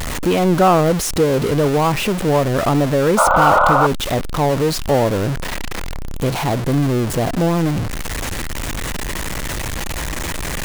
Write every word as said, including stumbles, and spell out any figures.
The Angara stood in a wash of water on the very spot to which, at Calder's order, it had been moved that morning.